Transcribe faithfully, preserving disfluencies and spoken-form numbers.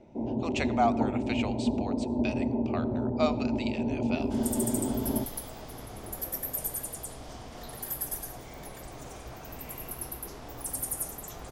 Go check them out. They're an official sports betting partner of the N F L.